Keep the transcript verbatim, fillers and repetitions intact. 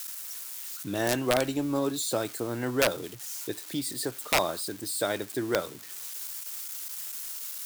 Man riding a motorcycle on a road with pieces of cars at the side of the road.